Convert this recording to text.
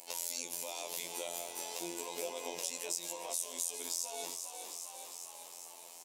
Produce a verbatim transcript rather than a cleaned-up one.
Viva a Vida, um programa com dicas e informações sobre saúde.